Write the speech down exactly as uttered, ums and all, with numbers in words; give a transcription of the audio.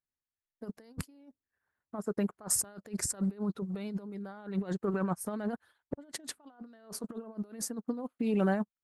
Eu tenho que, nossa, eu tenho que passar, eu tenho que saber muito bem dominar a linguagem de programação, né? Como eu já tinha te falado, né? Eu sou programador e ensino para o meu filho, né?